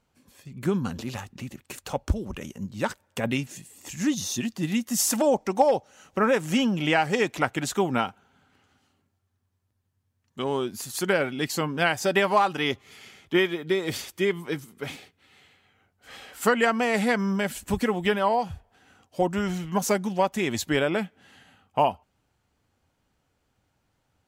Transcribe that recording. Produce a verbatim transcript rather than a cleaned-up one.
Gumman, lilla, lilla, ta på dig en jacka. Det fryser inte. Det är lite svårt att gå på de där vingliga högklackade skorna. Och så där liksom, nej, så det var aldrig det, det, det följa med hem på krogen, ja. Har du massa goda tv-spel eller? Ja.